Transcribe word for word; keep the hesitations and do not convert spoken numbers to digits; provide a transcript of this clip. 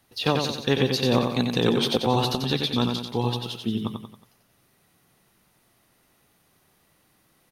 Spetsiaalselt P V C-akende ja uste puhastamiseks mõeldud puhastuspiima.